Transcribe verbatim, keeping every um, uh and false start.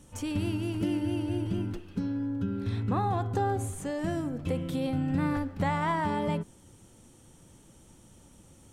もっと素敵な誰